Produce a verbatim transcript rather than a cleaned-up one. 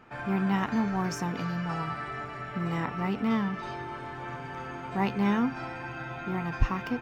You're not in a war zone anymore. Not right now. Right now, you're in a pocket